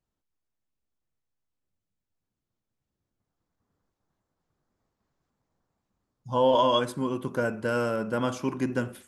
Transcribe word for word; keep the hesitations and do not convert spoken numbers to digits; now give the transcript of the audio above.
هو اه اسمه اوتوكاد ده ده مشهور جدا في